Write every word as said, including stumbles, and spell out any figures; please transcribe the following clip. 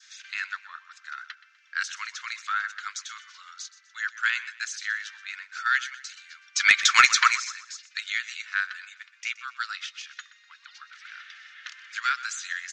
and their walk with God. As twenty twenty-five comes to a close, we are praying that this series will be an encouragement to you to make twenty twenty-six a year that you have an even deeper relationship with the Word of God. Throughout this series,